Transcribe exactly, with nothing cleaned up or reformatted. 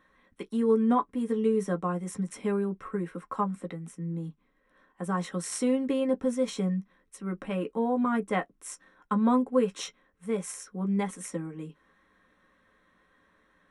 that you will not be the loser by this material proof of confidence in me, as I shall soon be in a position to repay all my debts, among which this will necessarily